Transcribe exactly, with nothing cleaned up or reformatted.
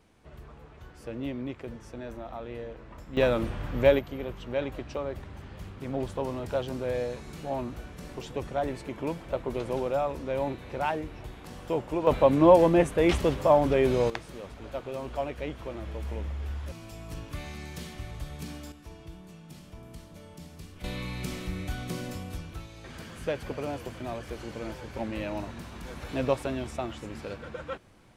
Sa njim nikad se ne zna, ali je jedan veliki igrač, veliki čovek i mogu slobodno da kažem da je on, pošto je to kraljevski klub, tako ga zovu Real, da je on kralj tog kluba, pa mnogo mesta ispod, pa onda idu ovi svi ostali. Tako da on kao neka ikona tog kluba. Svetsko prvenstvo, finale svetskog prvenstva, to mi je ono, nedosanjan san, što bi se rekao.